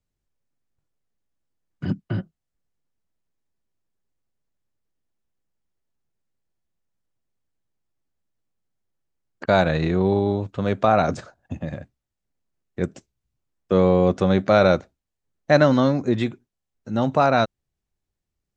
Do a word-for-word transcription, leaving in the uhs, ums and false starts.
Cara, eu tô meio parado. Eu tô, tô meio parado. É, não, não, eu digo, não parado.